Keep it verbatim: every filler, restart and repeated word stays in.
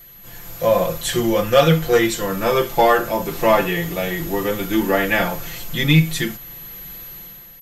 uh, to another place or another part of the project, like we're going to do right now, you need to